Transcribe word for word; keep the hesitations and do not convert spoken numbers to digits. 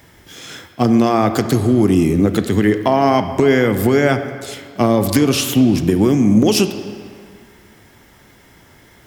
А на категорії, на категорії А, Б, В в держслужбі ви можете